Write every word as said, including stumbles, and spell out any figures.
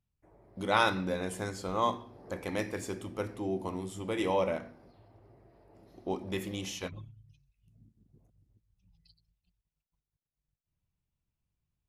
grande, nel senso no, perché mettersi a tu per tu con un superiore o- definisce, no?